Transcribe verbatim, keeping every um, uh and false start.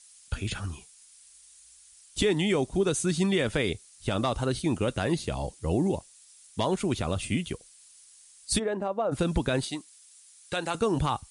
赔偿你。见女友哭得撕心裂肺，想到她的性格胆小柔弱，王树想了许久。虽然他万分不甘心，但他更怕